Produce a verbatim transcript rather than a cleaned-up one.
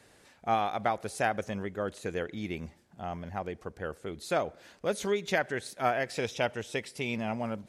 uh, about the Sabbath in regards to their eating um, and how they prepare food. So let's read chapter uh, Exodus chapter sixteen, and I want to